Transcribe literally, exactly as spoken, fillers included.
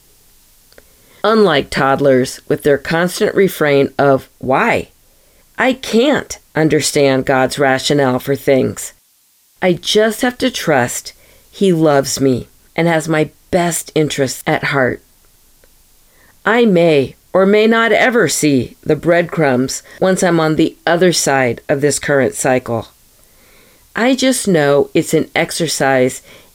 Unlike toddlers with their constant refrain of, why? I can't understand God's rationale for things. I just have to trust He loves me and has my best interests at heart. I may or may not ever see the breadcrumbs once I'm on the other side of this current cycle. I just know it's an exercise